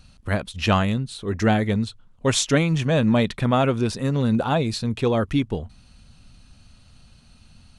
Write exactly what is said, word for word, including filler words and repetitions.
Perhaps giants or dragons or strange men might come out of this inland ice and kill our people.